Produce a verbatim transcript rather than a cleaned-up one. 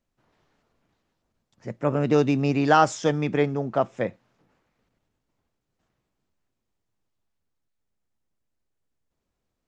Se proprio mi devo dire mi rilasso e mi prendo un caffè.